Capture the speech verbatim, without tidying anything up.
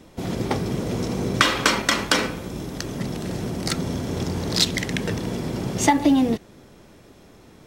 Something in the